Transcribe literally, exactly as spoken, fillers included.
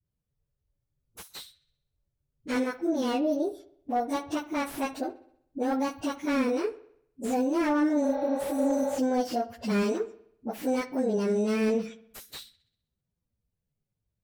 amakumi abiri bw'ogattako asatu n'ogattako ana zonna awamu n'okubisiza ekimu ekyokutaano ofuna kumi na munaana.